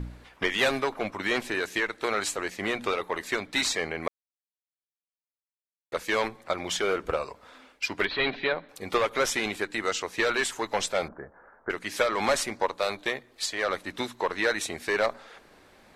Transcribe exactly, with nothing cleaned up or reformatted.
mediando con prudencia y acierto en el establecimiento de la colección Thyssen en relación al Museo del Prado. Su presencia en toda clase de iniciativas sociales fue constante, pero quizá lo más importante sea la actitud cordial y sincera